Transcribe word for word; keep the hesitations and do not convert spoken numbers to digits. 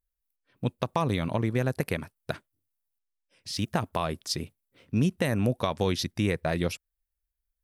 Mutta paljon oli vielä tekemättä. Sitä paitsi, miten muka voisi tietää, jos